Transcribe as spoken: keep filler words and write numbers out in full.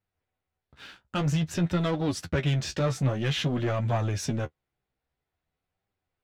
Am siebzehnten August beginnt das neue Schuljahr am Wallis in der